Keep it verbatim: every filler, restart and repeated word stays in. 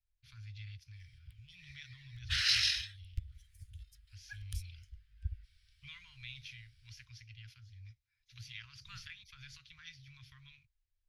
fazer direito, né? Não no mesmo, não no mesmo que, assim, normalmente você conseguiria fazer, né? Tipo assim, elas conseguem fazer, só que mais de uma forma